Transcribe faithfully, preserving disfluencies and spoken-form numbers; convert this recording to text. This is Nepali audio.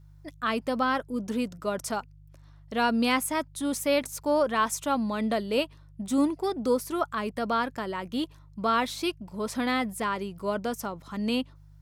आइतबार उद्धृत गर्छ र म्यासाचुसेट्सको राष्ट्रमण्डलले जुनको दोस्रो आइतबारका लागि वार्षिक घोषणा जारी गर्दछ भन्ने